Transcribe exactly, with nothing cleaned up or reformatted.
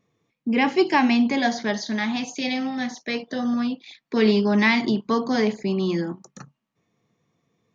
Gráficamente, los personajes tienen un aspecto muy poligonal y poco definido.